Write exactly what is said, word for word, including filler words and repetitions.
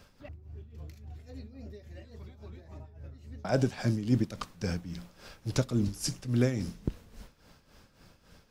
عدد حاملي بطاقة الذهبية انتقل من ستة ملايين